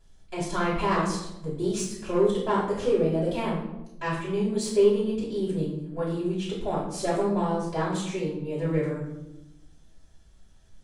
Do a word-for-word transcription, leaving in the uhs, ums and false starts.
As time passed, the beast closed about the clearing of the camp. Afternoon was fading into evening when he reached a point several miles downstream near the river.